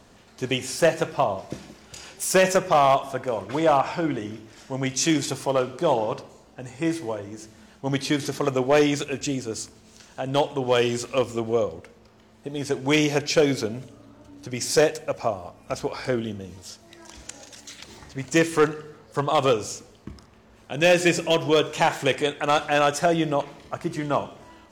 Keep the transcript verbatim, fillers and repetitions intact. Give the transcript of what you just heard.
to be set apart. Set apart for God. We are holy when we choose to follow God and his ways, when we choose to follow the ways of Jesus and not the ways of the world. It means that we have chosen to be set apart. That's what holy means. To be different from others. And there's this odd word Catholic, and I, and I tell you not, I kid you not,